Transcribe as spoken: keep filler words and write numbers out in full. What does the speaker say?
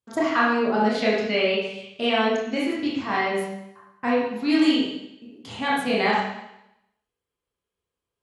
To have you on the show today, and this is because I really can't say enough